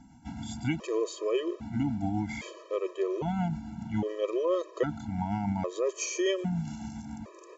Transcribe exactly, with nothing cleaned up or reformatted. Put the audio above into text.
встретила свою любовь, родила и умерла как мама. А зачем?